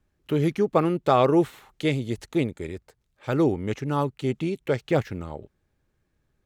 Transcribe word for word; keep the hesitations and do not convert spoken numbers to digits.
تُہۍ ہیٚکِو پنُن تعارُف کینٛہہ یِتھ کٔنۍ کٔرِتھ، ہیلو، مےٚ چھُ ناو کیٹی، تۄہہِ کیٚا چھُ ناو؟